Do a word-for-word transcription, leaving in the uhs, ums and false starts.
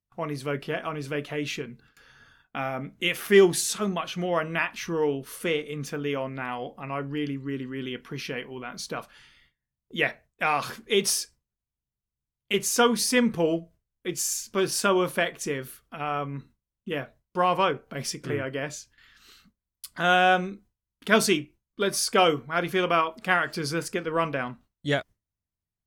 on his voca- on his vacation. Um, it feels so much more a natural fit into Leon now, and I really, really, really appreciate all that stuff. Yeah, uh, it's it's so simple, it's but so effective. Um, yeah, bravo, basically, mm. I guess. Um, Kelsey, let's go. How do you feel about characters? Let's get the rundown. Yeah.